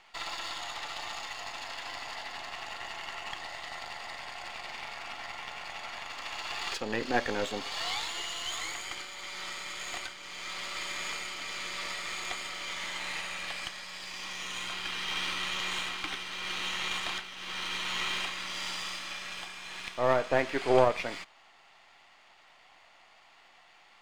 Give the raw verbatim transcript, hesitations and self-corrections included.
It's a neat mechanism. Alright, thank you for watching.